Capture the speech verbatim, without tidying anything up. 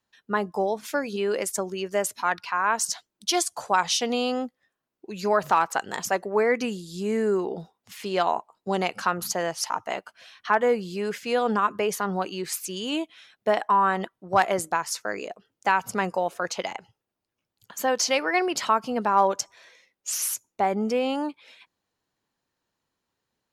My goal for you is to leave this podcast just questioning your thoughts on this. Like, where do you feel when it comes to this topic? How do you feel, not based on what you see, but on what is best for you? That's my goal for today. So today we're going to be talking about spending